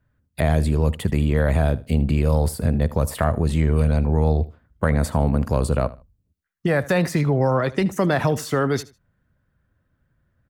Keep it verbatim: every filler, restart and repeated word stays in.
as you look to the year ahead in deals. And Nick, let's start with you, and then Roel, bring us home and close it up. Yeah, thanks, Igor. I think from a health service